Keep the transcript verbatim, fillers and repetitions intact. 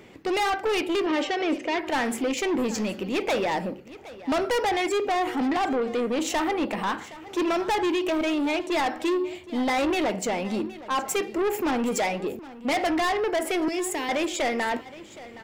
तो मैं आपको इटली भाषा में इसका ट्रांसलेशन भेजने के लिए तैयार हूँ। ममता बनर्जी पर हमला बोलते हुए शाह ने कहा कि ममता दीदी कह रही हैं कि आपकी लाइनें लग जाएंगी, आपसे प्रूफ मांगे जाएंगे। मैं बंगाल में बसे हुए सारे शरणार्थी